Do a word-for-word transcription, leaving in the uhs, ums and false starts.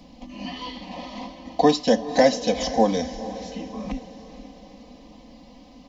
костя кастя в школе